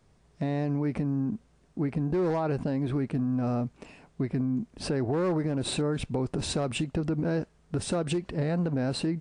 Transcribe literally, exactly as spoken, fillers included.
and we can we can do a lot of things. We can uh, we can say, where are we going to search both the subject of the me the subject and the message,